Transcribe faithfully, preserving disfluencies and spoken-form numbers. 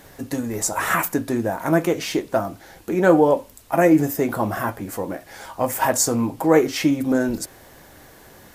do this, I have to do that, and I get shit done. But you know what? I don't even think I'm happy from it. I've had some great achievements.